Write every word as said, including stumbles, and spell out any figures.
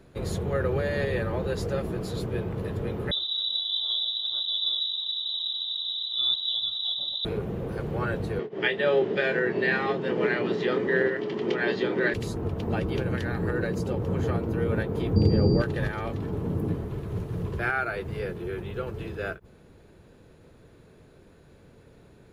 squared away and all this stuff. It's just been it's been crazy. I've wanted to. I know better now than when I was younger. When I was younger, I'd like even if I got hurt, I'd still push on through and I'd keep you know working out. Bad idea, dude. You don't do that.